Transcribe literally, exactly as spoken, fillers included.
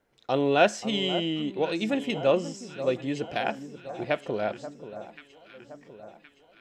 Unless he, well, even if he does like use a path, we have collapsed.